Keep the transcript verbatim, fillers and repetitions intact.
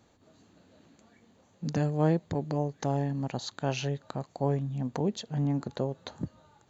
давай поболтаем расскажи какой нибудь анекдот